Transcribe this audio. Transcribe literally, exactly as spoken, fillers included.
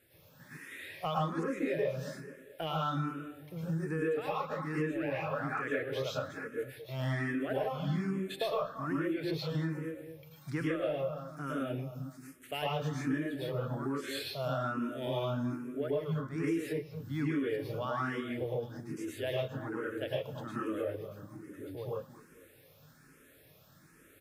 Um, let's see this. Um, the topic is reality, object or subjective. And why don't you start? Why don't you just give, give a um, five, six minutes whatever works um, on what your basic view is and why you hold entities. I got to whatever technical terms are.